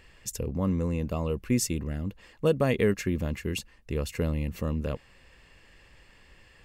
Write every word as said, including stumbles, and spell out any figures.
to one million dollars pre-seed round led by Airtree Ventures, the Australian firm that